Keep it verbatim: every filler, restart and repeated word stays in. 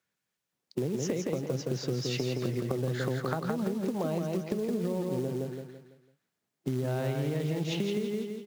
Nem sei quantas pessoas tinha, porque quando é show cabe muito mais do que no jogo, né? E aí a gente